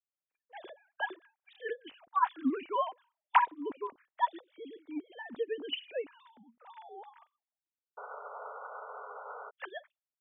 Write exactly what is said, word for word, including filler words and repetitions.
话是这么说，话是这么说，但是其实新西兰这边的税好高啊。可是